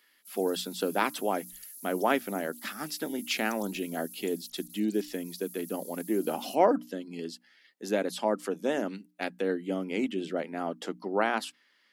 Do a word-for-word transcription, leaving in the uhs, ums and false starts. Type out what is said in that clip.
for us. And so that's why my wife and I are constantly challenging our kids to do the things that they don't want to do. The hard thing is, is that it's hard for them at their young ages right now to grasp